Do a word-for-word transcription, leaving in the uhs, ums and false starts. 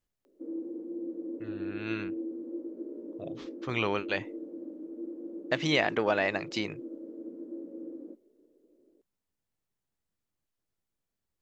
อืมโหเพิ่งรู้เลยแล้วพี่อ่ะดูอะไรหนังจีน